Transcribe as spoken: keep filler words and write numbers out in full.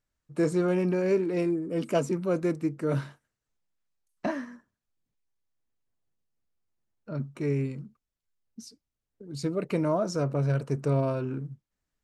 Te estoy poniendo el, el, el caso hipotético. Ok. Sí, sí, porque no vas a pasarte todo el-